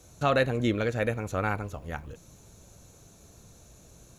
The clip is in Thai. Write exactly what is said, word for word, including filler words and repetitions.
เข้าได้ทั้งยิมแล้วก็ใช้ได้ทั้งซาวน่าทั้งสองอย่างเลย